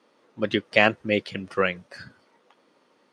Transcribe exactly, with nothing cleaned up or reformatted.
But you can't make him drink.